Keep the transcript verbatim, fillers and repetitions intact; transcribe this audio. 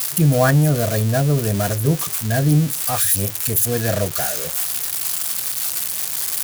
Último año de reinado de Marduk-Nadim-Age, que fue derrocado.